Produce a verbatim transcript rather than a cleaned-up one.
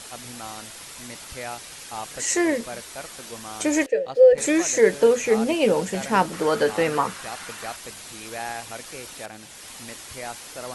是，就是整个知识都是内容是差不多的，对吗？